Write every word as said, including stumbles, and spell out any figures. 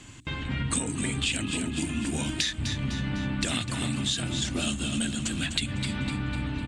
Cold Range General wound walked. Dark ones sounds rather melodramatic.